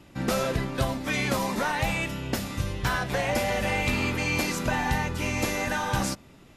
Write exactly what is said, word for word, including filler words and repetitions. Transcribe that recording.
but it don't feel right. I bet